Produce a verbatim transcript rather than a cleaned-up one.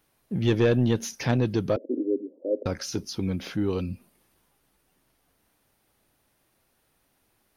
Wir werden jetzt keine Debatte über die Freitagssitzungen führen.